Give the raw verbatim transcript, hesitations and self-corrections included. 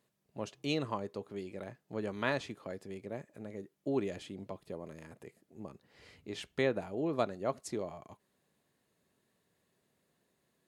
most én hajtok végre, vagy a másik hajt végre, ennek egy óriási impaktja van a játékban. És például van egy akció a